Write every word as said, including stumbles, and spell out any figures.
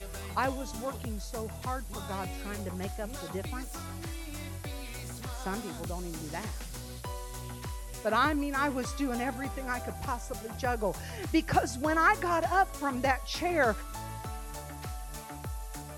I was working so hard for God trying to make up the difference. Some people don't even do that. But I mean, I was doing everything I could possibly juggle, because when I got up from that chair,